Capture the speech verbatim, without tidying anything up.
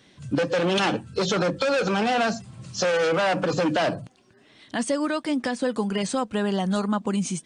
determinar. Eso de todas maneras se va a presentar. Aseguró que en caso el Congreso apruebe la norma por insistir